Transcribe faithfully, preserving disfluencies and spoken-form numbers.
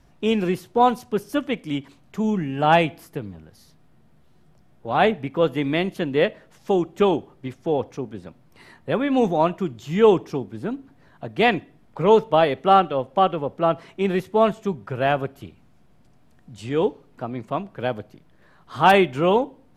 in response specifically to light stimulus. Why? Because they mentioned there photo before tropism. Then we move on to geotropism. Again, growth by a plant or part of a plant in response to gravity. Geo coming from gravity. Hydro